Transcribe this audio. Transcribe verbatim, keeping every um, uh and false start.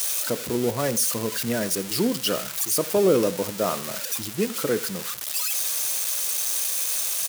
пролуганського князя Джурджа запалила Богдана, і він крикнув: